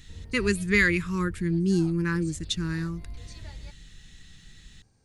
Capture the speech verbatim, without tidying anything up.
It was very hard for me when I was a child.